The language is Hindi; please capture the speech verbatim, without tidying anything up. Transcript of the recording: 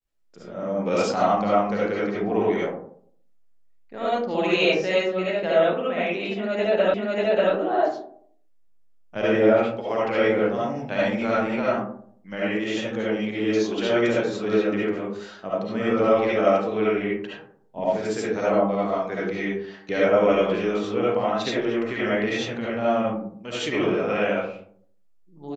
तो बस काम काम करते करते बोर हो गया हूँ। क्यों थोड़ी एक्सरसाइज वगैरह करा करो, मेडिटेशन वगैरह करा वगैरह करा करो आज। अरे यार बहुत ट्राई करता हूँ, टाइम निकालने का मेडिटेशन करने के लिए सोचा भी था कि सुबह जल्दी उठो। अब तुम्हें ही बताओ कि रात को लेट ऑफिस से घर आऊंगा काम करके ग्यारह बारह बजे, तो सुबह पाँच छह बजे उठ के मेडिटेशन करना मुश्किल हो जाता है यार। वो